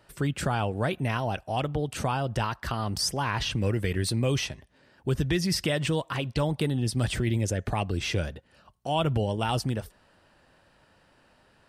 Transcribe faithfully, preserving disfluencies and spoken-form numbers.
Free trial right now at audibletrial.com slash motivators in motion. With a busy schedule, I don't get in as much reading as I probably should. Audible allows me to